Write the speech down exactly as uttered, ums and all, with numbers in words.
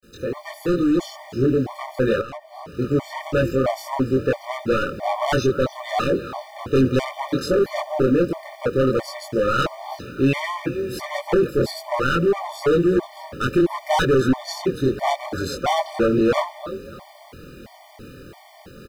Fazendo isso, muda a mulher. E com a informação do da mágica social, tem que são instrumentos que vai ser explorado e tem que ser explorado sendo aquele que os municípios, os estados da União,